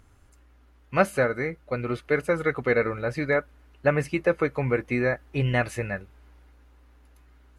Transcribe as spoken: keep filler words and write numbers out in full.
Más tarde, cuando los persas recuperaron la ciudad, la mezquita fue convertida en arsenal.